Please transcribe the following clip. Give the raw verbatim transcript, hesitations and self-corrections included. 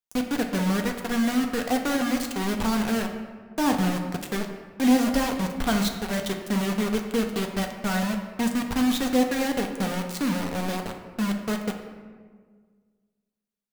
They could have been murdered to remain forever a mystery upon earth. God knows the truth, and has doubtless punished the wretched sinner who was guilty of that crime, as he punishes every other sinner sooner or later in the course of